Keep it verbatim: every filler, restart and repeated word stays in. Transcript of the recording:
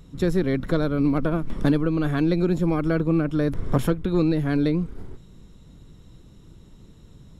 వచ్చేసి red colour అనమాట. And ఇప్పుడు మన హ్యాండ్లింగ్ గురించి మాట్లాడుకున్నట్లయితే పర్ఫెక్ట్గా ఉంది హ్యాండ్లింగ్.